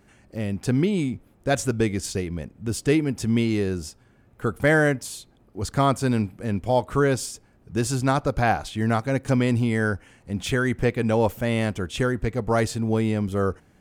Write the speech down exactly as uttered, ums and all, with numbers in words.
And to me, that's the biggest statement. The statement to me is Kirk Ferentz, Wisconsin, and, and Paul Chryst, this is not the past. You're not going to come in here and cherry pick a Noah Fant or cherry pick a Bryson Williams or